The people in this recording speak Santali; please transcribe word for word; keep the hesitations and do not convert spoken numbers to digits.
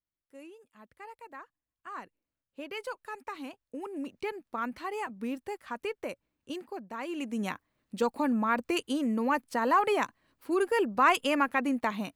ᱠᱟᱹᱭᱤᱧ ᱟᱴᱠᱟᱨ ᱟᱠᱟᱫᱟ ᱟᱨ ᱦᱮᱰᱮᱡᱚᱜ ᱠᱟᱱ ᱛᱟᱦᱮᱸ ᱩᱱ ᱢᱤᱫᱴᱟᱝ ᱯᱟᱱᱛᱷᱟ ᱨᱮᱭᱟᱜ ᱵᱤᱨᱛᱷᱟᱹ ᱠᱷᱟᱹᱛᱤᱨᱛᱮ ᱤᱧ ᱠᱚ ᱫᱟᱹᱭᱤ ᱞᱤᱫᱤᱧᱟ ᱡᱚᱠᱷᱚᱱ ᱢᱟᱲᱛᱮ ᱤᱧ ᱱᱚᱶᱟ ᱪᱟᱞᱟᱣ ᱨᱮᱭᱟᱜ ᱯᱷᱩᱨᱜᱟᱹᱞ ᱵᱟᱭ ᱮᱢ ᱟᱠᱟᱫᱤᱧ ᱛᱟᱦᱮᱸ ᱾